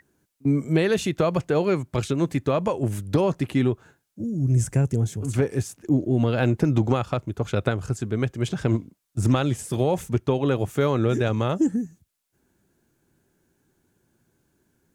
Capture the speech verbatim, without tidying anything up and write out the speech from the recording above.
מאלה שהיא טועה בתיאוריה ופרשנות היא טועה בעובדות, היא כאילו... הוא נזכרתי משהו. והוא מראה, אני אתן דוגמה אחת מתוך שעתיים וחצי, באמת, אם יש לכם זמן לשרוף בתור לרופא או אני לא יודע מה,